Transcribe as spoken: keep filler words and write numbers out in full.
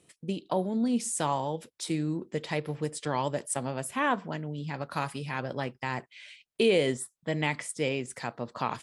the only solve to the type of withdrawal that some of us have when we have a coffee habit like that is the next day's cup of coffee.